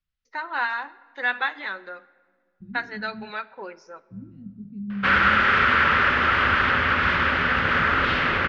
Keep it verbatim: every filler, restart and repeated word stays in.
Está lá trabalhando, fazendo alguma coisa.